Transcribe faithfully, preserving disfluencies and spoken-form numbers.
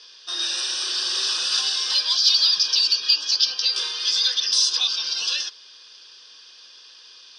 I watched you learn to do the things you can do. You think I can stop a bullet?